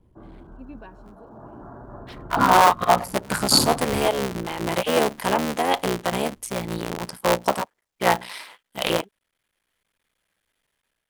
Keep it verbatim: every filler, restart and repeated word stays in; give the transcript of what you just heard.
جيبي بقى عشان ذوقنا حلو. آه في التخصصات اللي هي المعمارية والكلام ده البنات يعني متفوقات على فكرة. يعني